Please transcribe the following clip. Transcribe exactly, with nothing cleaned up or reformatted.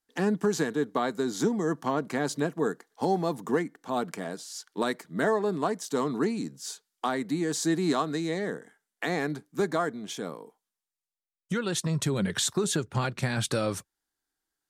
and presented by the Zoomer Podcast Network, home of great podcasts like Marilyn Lightstone Reads, Idea City on the Air, and The Garden Show. You're listening to an exclusive podcast of